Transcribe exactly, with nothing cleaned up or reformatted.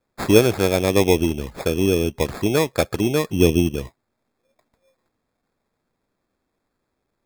Opciones del ganado bovino, seguido del porcino, caprino y ovino.